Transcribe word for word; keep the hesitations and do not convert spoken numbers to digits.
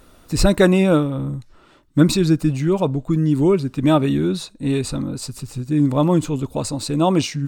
Ces cinq années, euh, même si elles étaient dures à beaucoup de niveaux, elles étaient merveilleuses et ça, c'était vraiment une source de croissance énorme. Et je suis